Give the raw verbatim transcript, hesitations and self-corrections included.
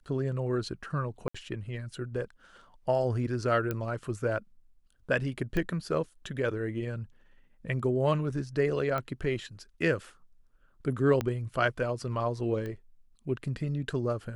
to Leonora's eternal question, he answered that all he desired in life was that, that he could pick himself together again and go on with his daily occupations if the girl, being five thousand miles away, would continue to love him.